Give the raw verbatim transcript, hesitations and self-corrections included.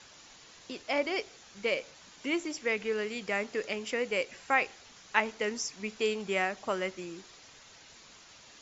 It added that this is regularly done to ensure that fried items retain their quality.